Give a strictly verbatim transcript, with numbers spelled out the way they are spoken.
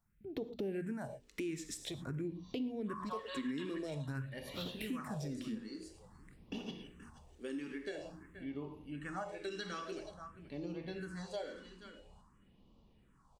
Doctor aduna test strip adu aingonda piraptringai mamangda when you return you don't you cannot return the document. Can you return the sales order?